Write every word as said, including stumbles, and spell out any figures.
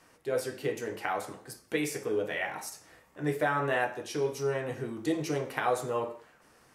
does your kid drink cow's milk? Is basically what they asked. And they found that the children who didn't drink cow's milk